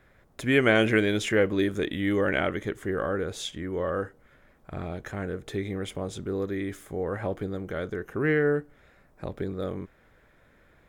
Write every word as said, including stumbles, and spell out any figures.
to be a manager in the industry, I believe that you are an advocate for your artists. You are uh, kind of taking responsibility for helping them guide their career, helping them